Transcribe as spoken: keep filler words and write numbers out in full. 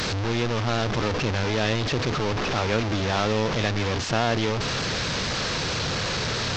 muy enojada por lo que le había hecho, que como había olvidado el aniversario.